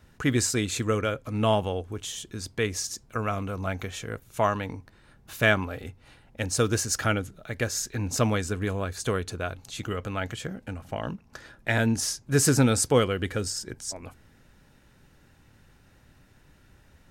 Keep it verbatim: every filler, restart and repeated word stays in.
Previously, she wrote a, a novel which is based around a Lancashire farming family. And so this is kind of, I guess, in some ways, the real-life story to that. She grew up in Lancashire in a farm. And this isn't a spoiler because it's on the